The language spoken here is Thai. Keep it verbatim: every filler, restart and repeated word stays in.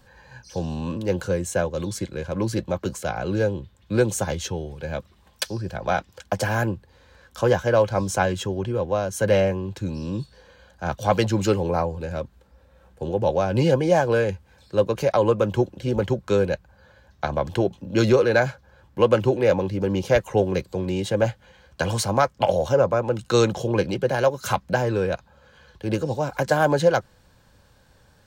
ผมยังเคยแซวกับลูกศิษย์เลยครับลูกศิษย์มาปรึกษาเรื่องเรื่องไซโชว์นะครับลูกศิษย์ถามว่าอาจารย์เขาอยากให้เราทำไซโชว์ที่แบบว่าแสดงถึงความเป็นชุมชนของเรานะครับผมก็บอกว่านี่ไม่ยากเลยเราก็แค่เอารถบรรทุกที่บรรทุกเกินเนี่ยอ่าบรรทุกเยอะๆเลยนะรถบรรทุกเนี่ยบางทีมันมีแค่โครงเหล็กตรงนี้ใช่ไหมแต่เราสามารถต่อให้แบบว่ามันเกินโครงเหล็กนี้ไปได้แล้วก็ขับได้เลยอ่ะเด็กๆก็บอกว่าอาจารย์มันใช่หลัก